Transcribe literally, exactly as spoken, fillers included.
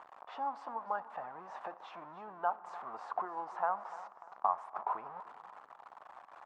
Shall some of my fairies fetch you new nuts from the squirrel's house? Asked the Queen.